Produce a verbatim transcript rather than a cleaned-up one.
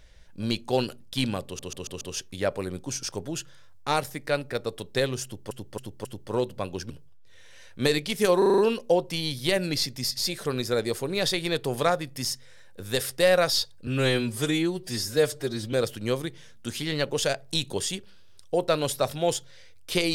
μυκών κύματος για πολεμικούς σκοπούς άρθηκαν κατά το τέλος του, του, του, του, του Πρώτου Παγκοσμίου. Μερικοί θεωρούν ότι η γέννηση της σύγχρονης ραδιοφωνίας έγινε το βράδυ της Δευτέρας Νοεμβρίου, της δεύτερης μέρας του Νιόβρη του χίλια εννιακόσια είκοσι, όταν ο σταθμός κέι